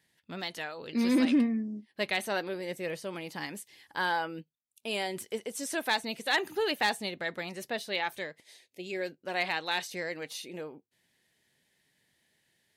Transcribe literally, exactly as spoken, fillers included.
Memento. It's just mm-hmm. like, like I saw that movie in the theater so many times. Um, and it, it's just so fascinating because I'm completely fascinated by brains, especially after the year that I had last year in which, you know,